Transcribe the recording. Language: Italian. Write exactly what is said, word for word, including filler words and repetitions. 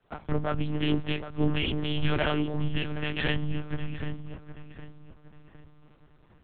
Probabilmente come migliorare un